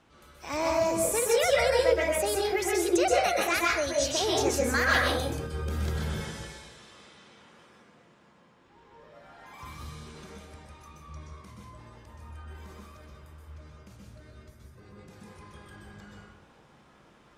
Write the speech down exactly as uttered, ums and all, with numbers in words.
Uh, since you're living by the same person, he didn't exactly change his mind.